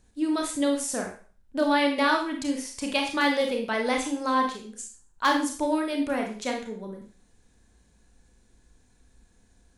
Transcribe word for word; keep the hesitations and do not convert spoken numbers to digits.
You must know, sir, though I am now reduced to get my living by letting lodgings, I was born and bred a gentlewoman.